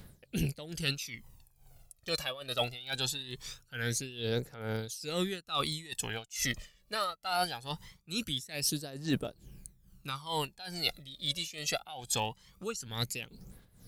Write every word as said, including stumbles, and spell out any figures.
冬天去，就台湾的冬天应该就是可能是可能十二月到一月左右去。那大家讲说，你比赛是在日本，然后但是你你异地训练去澳洲，为什么要这样？